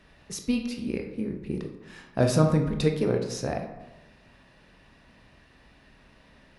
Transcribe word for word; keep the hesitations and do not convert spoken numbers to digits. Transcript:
"Speak to you," he repeated. "I have something particular to say."